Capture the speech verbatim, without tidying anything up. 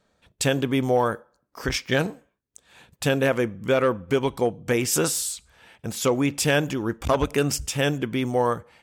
tend to be more Christian, tend to have a better biblical basis. And so we tend to, Republicans tend to be more